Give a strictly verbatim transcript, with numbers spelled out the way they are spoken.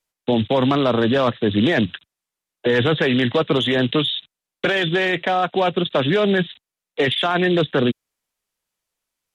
conforman la red de abastecimiento. De esas seis mil cuatrocientos, tres de cada cuatro estaciones están en los territorios